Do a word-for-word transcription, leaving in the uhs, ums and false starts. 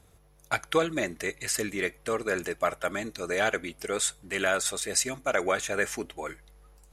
Actualmente es el director del departamento de árbitros de la Asociación Paraguaya de Fútbol.